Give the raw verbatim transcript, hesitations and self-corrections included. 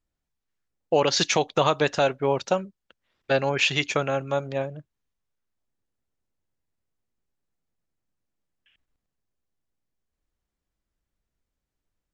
Orası çok daha beter bir ortam. Ben o işi hiç önermem yani.